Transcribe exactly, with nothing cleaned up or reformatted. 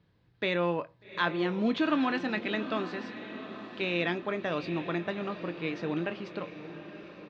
Pero había muchos rumores en aquel entonces que eran cuarenta y dos y no cuarenta y uno, porque según el registro